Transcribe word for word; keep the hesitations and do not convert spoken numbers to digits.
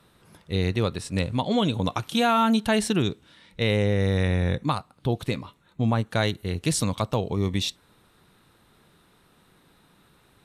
えー、ではですね、まあ、主にこの空き家に対する、えーまあ、トークテーマも毎回、えー、ゲストの方をお呼びして